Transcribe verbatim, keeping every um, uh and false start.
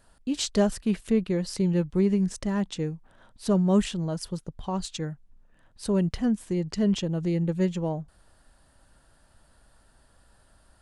Each dusky figure seemed a breathing statue, so motionless was the posture, so intense the attention of the individual.